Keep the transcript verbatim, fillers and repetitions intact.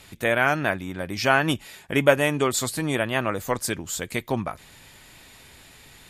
Teheran, Ali Larijani, ribadendo il sostegno iraniano alle forze russe che combattono.